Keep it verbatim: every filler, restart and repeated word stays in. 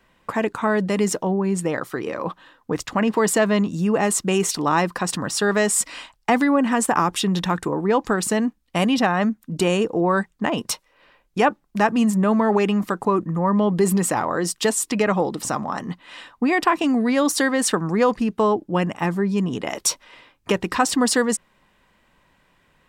credit card that is always there for you. With twenty-four seven U S-based live customer service, everyone has the option to talk to a real person anytime, day or night. Yep, that means no more waiting for, quote, normal business hours just to get a hold of someone. We are talking real service from real people whenever you need it. Get the customer service